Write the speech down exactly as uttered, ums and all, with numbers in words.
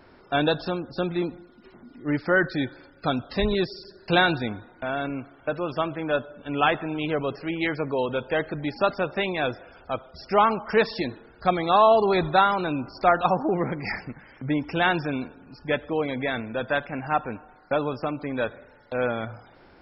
And that some, simply referred to continuous cleansing. And that was something that enlightened me here about three years ago, that there could be such a thing as a strong Christian coming all the way down and start all over again, being cleansed and get going again, that that can happen. That was something that uh,